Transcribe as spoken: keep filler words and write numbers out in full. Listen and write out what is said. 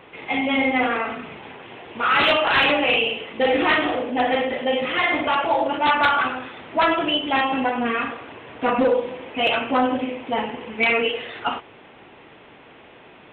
And then, uh, maayo-kaayo eh, daghan, daghan, ako, matabang ang quantity class ng mga kabuk. Okay, ang quantity class is very, uh,